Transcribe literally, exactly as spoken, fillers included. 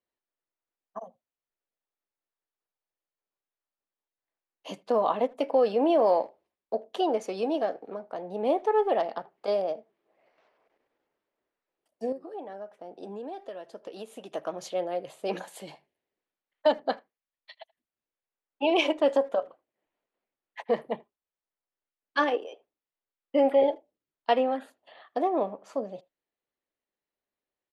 はい。えっと、あれってこう弓をおっきいんですよ。弓がなんかにメートルぐらいあってすごい長くて、いにメートルはちょっと言い過ぎたかもしれないです。すいません。にメートルちょっとはい、全然あります。あ、でも、そうですね。